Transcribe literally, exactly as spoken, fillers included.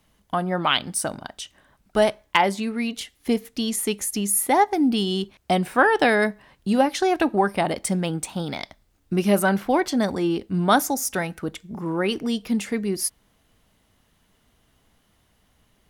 on your mind so much. But as you reach fifty, sixty, seventy and further, you actually have to work at it to maintain it. Because unfortunately, muscle strength, which greatly contributes